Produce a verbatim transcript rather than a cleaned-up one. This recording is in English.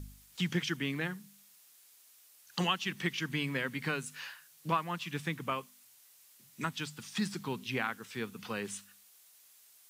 Do you picture being there? I want you to picture being there because, well, I want you to think about not just the physical geography of the place,